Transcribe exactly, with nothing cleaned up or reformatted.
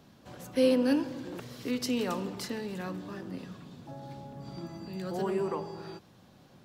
스페인은 일 층이 영 층이라고 하네요. 오 유로.